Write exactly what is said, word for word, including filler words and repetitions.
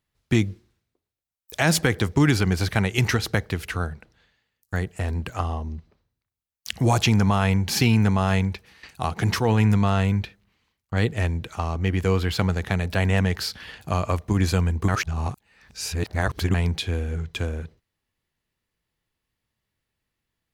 big aspect of Buddhism is this kind of introspective turn, right? And um, watching the mind, seeing the mind, uh, controlling the mind, right? And uh, maybe those are some of the kind of dynamics uh, of Buddhism and Buddhism. To to